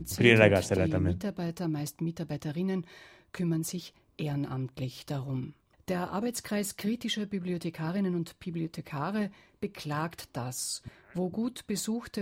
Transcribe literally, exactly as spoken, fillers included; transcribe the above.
Früher ragazza Mitarbeiter, meist Mitarbeiterinnen, kümmern sich ehrenamtlich darum. Der Arbeitskreis kritischer Bibliothekarinnen und Bibliothekare beklagt das, wo gut besuchte